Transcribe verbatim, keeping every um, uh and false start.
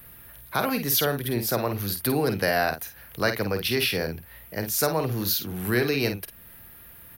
How do we discern between someone who's doing that like a magician and someone who's really in